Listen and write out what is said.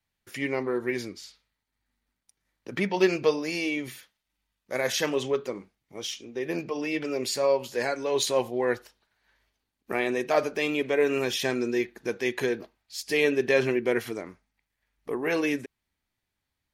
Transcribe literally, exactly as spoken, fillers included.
a few number of reasons. The people didn't believe that Hashem was with them. They didn't believe in themselves. They had low self-worth, right? And they thought that they knew better than Hashem, than they, that they could stay in the desert and be better for them. But really,